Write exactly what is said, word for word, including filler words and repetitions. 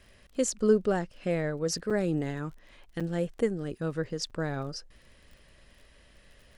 His blue-black hair was gray now, and lay thinly over his brows.